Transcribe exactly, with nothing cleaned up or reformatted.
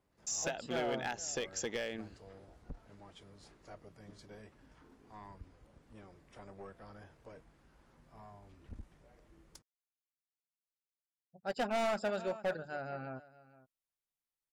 Set Blue in S six again. And watching those type of things today, um, you know, trying to work on it, but. Um, अच्छा हाँ समझ गया